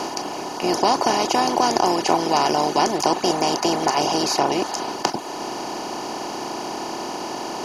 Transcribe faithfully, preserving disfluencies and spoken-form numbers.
如果佢喺將軍澳頌華路搵唔到便利店買汽水